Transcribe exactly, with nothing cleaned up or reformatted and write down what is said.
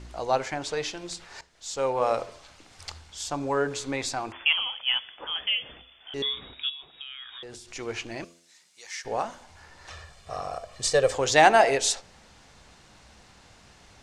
a lot of translations. So uh, some words may sound his Jewish name, Yeshua. Uh, instead of Hosanna, it's